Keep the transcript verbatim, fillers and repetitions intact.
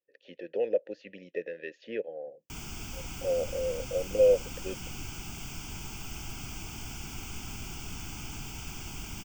qui te donne la possibilité d'investir en, en, en, en or brut.